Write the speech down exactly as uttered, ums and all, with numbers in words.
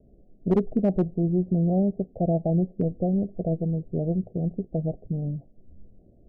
Grupki na podwórzu zmieniają się w karawany śmiertelnie przerażonych zwierząt czujących pożar tchnienia.